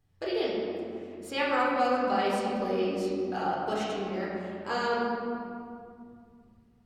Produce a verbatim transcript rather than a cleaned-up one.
but he didn't. Sam Rockwell in Vice, he plays uh, Bush Junior Um,